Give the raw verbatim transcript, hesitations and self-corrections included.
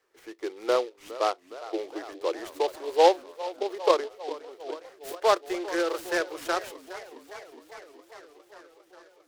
Fica não está com o Rui Vitória. Isto só se resolve com Vitória. Sporting recebe o Chaves.